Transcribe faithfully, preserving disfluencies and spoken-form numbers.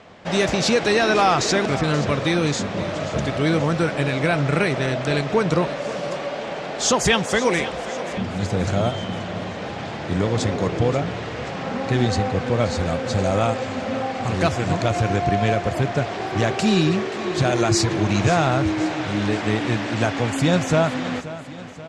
diecisiete ya de la segunda del partido y sustituido el momento en el gran rey de, del encuentro, Sofian Feghouli. En esta dejada y luego se incorpora, qué bien se incorpora, se la, se la da Alcácer, ¿no? Alcácer de primera perfecta. Y aquí, o sea, la seguridad y la confianza